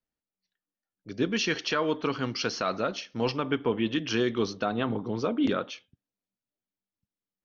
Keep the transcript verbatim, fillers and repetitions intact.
Gdyby się chciało trochę przesadzać, można by powiedzieć, że jego zdania mogą zabijać